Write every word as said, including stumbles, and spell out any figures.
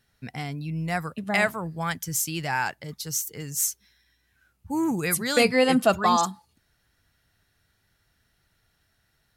and you never right. ever want to see that. It just is, whoo, it it's really bigger than football. Brings,